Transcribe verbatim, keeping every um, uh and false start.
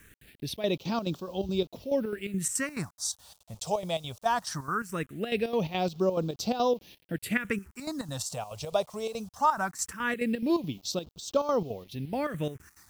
despite accounting for only a quarter in sales. And toy manufacturers like Lego, Hasbro, and Mattel are tapping into nostalgia by creating products tied into movies like Star Wars and Marvel